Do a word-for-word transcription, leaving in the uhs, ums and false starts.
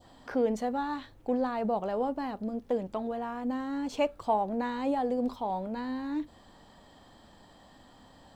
คืนใช่ป่ะกูไลน์บอกแล้วว่าแบบมึงตื่นตรงเวลานะเช็คของนะอย่าลืมของนะ